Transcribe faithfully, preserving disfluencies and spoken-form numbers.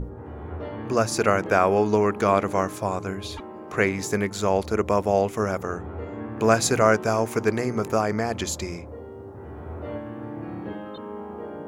Blessed art thou, O Lord God of our fathers, praised and exalted above all forever. Blessed art thou for the name of thy majesty.